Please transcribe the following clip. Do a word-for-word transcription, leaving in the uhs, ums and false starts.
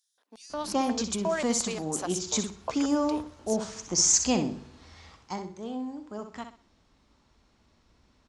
What I'm going to do first of all is to peel off the skin, and then we'll cut